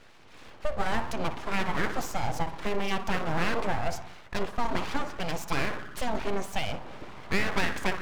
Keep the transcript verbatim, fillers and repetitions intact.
He worked in the private offices of Premier Daniel Andrews and former Health Minister Jill Hennessy. Our works have